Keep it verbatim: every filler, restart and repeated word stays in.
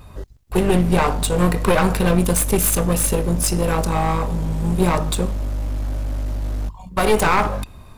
quello è il viaggio, no? Che poi anche la vita stessa può essere considerata un viaggio, con varie tappe.